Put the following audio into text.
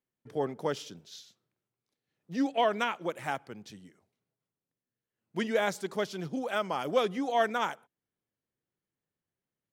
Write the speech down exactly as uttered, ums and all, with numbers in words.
important questions. You are not what happened to you. When you ask the question, who am I? Well, you are not